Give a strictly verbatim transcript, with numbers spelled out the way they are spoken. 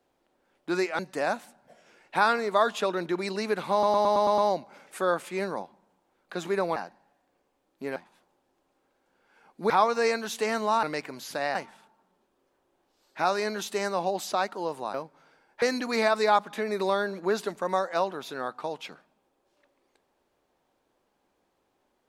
Do they end death? How many of our children do we leave at home for a funeral? Because we don't want that. You know. How do they understand life? To make them sad. How do they understand the whole cycle of life? When do we have the opportunity to learn wisdom from our elders in our culture?